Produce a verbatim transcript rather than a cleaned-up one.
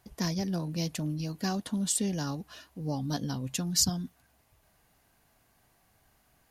一帶一路嘅重要交通樞紐和物流中心